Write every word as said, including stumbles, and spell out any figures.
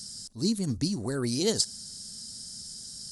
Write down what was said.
Leave him be where he is.